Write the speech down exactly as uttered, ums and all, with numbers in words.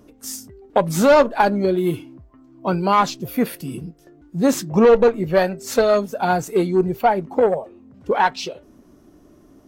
Observed annually on March the fifteenth, this global event serves as a unified call to action.